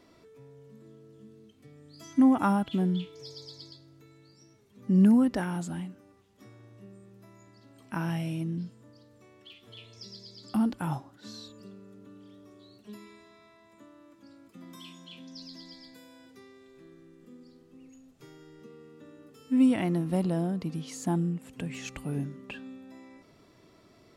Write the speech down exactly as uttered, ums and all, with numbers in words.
Nur atmen, nur da sein. Ein und aus. Wie eine Welle, die dich sanft durchströmt.